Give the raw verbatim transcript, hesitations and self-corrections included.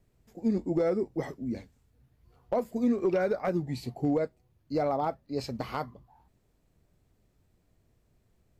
inuu ogaado wax uu yahay qofku inuu ogaado cadowgiisa koowaad iyo labaad iyo saddexaadba